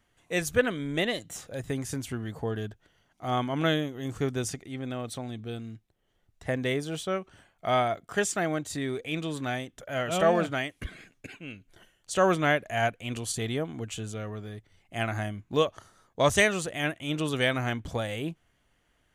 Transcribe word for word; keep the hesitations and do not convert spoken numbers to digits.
It's been a minute, I think, since we recorded. Um, I'm going to include this, even though it's only been ten days or so. Uh, Chris and I went to Angels Night, uh, Star oh, Wars yeah. Night, Star Wars Night at Angel Stadium, which is uh, where the Anaheim, Los Angeles An- Angels of Anaheim play.